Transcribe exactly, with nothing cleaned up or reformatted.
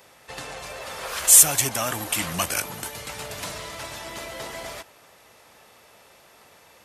साझेदारों की मदद।